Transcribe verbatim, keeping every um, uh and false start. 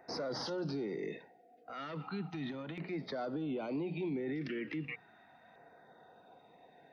ससुर जी, आपकी तिजोरी की चाबी यानी कि मेरी बेटी